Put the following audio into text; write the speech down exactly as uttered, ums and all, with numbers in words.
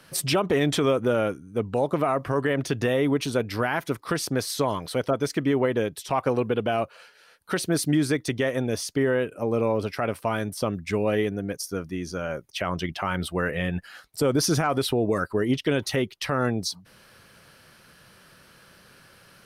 Let's jump into the, the the bulk of our program today, which is a draft of Christmas songs. So I thought this could be a way to, to talk a little bit about Christmas music, to get in the spirit a little, to try to find some joy in the midst of these uh, challenging times we're in. So this is how this will work. We're each going to take turns